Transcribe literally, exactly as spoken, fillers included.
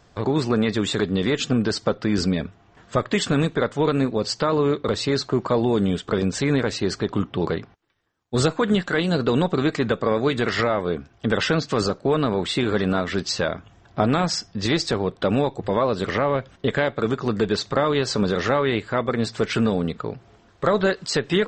грузла недзе ў сярэднявечным дэспатызме. Фактычна мы ператвораны ў адсталую расійскую калонію з правінцыйнай расійскай культурай. У заходніх краінах даўно прывыклі да прававой дзяржавы і вяршэнства закона ва ўсіх галінах жыцця. А нас дзвесце год таму акупавала дзяржава, якая прывыкла да бяспраўя, самадзяржаўя і хабарніцтва чыноўнікаў. Праўда, цяпер